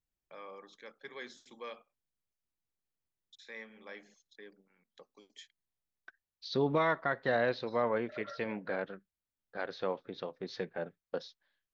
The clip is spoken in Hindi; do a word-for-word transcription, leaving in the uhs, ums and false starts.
और उसके बाद फिर वही सुबह सेम लाइफ सेम सब कुछ। सुबह का क्या है, सुबह वही फिर से घर, घर से ऑफिस, ऑफिस से घर, बस